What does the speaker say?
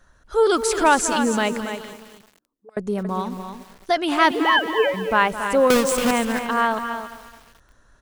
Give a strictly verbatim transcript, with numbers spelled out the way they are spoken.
Who looks cross at you, Michael? roared the Amal. Let me have you, and by Thor's hammer I'll...